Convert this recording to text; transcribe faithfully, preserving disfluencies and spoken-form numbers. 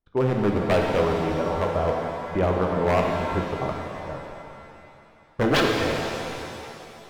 Go ahead and leave a five-star review. That'll help out the algorithm a lot and push the box. But what